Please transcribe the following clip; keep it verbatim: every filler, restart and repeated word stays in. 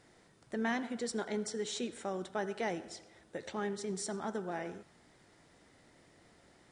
The man who does not enter the sheepfold by the gate, but climbs in some other way,